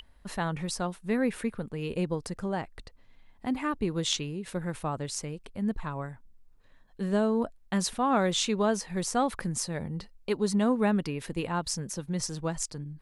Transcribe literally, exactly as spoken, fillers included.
found herself very frequently able to collect, and happy was she, for her father's sake, in the power. Though, as far as she was herself concerned, it was no remedy for the absence of Missus Weston.